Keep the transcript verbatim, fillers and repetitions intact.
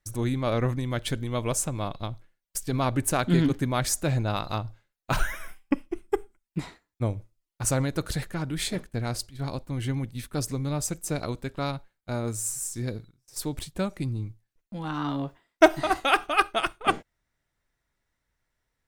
s dlouhýma rovnýma černýma vlasama a prostě má bicáky, mm. jako ty máš stehna a, a no. A zároveň je to křehká duše, která zpívá o tom, že mu dívka zlomila srdce a utekla uh, s, je, s svou přítelkyní. Wow.